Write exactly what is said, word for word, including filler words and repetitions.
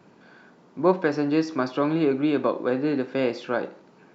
both passengers must strongly agree about whether the fare is right